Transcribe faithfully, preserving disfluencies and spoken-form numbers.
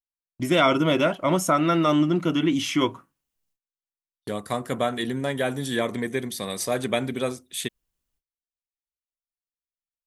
Bize yardım eder ama senden de anladığım kadarıyla iş yok. Ya kanka ben elimden geldiğince yardım ederim sana. Sadece ben de biraz şey